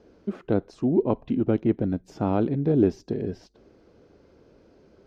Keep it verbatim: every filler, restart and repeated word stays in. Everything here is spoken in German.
Prüft dazu, ob die übergebene Zahl in der Liste ist.